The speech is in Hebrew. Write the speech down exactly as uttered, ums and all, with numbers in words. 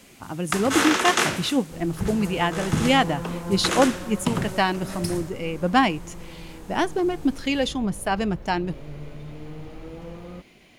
אבל זה לא בדיוק ככה, כי שוב, הם הפכו מדיאדה לטריאדה. יש עוד יצור קטן וחמוד אה, בבית. ואז באמת מתחיל איזשהו מסע ומתן